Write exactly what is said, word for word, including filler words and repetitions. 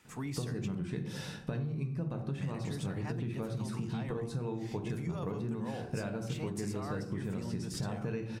To zjednodušit. Paní Inka Bartošová z Ostravy totiž vaří schutí pro celou početnou rodinu. Ráda se podělí o své zkušenosti s přáteli.